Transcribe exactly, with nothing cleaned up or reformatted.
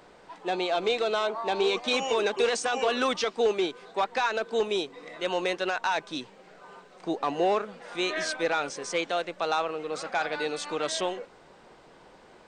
na mi amigo nan, na mi equipo, na tu están con lucha kumi, com acá na kumi, de momento na aqui, com amor, fé e esperança. Essa é a palavra que nos carga de nosso coração.